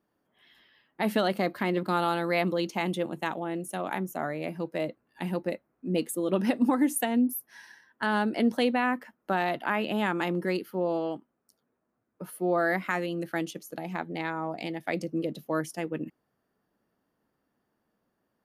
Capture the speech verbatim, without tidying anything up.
I feel like I've kind of gone on a rambly tangent with that one, so I'm sorry. I hope it I hope it makes a little bit more sense um, in playback, but I am. I'm grateful for having the friendships that I have now, and if I didn't get divorced, I wouldn't.